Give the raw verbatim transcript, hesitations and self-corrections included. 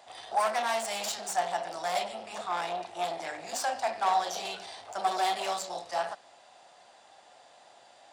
Organizations that have been lagging behind in their use of technology, the millennials will definitely